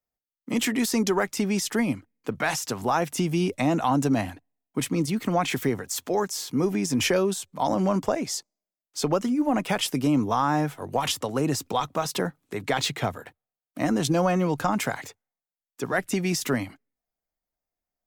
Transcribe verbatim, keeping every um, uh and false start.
Introducing DirecTV Stream, the best of live T V and on-demand, which means you can watch your favorite sports, movies, and shows all in one place. So whether you want to catch the game live or watch the latest blockbuster, they've got you covered. And there's no annual contract. DirecTV Stream.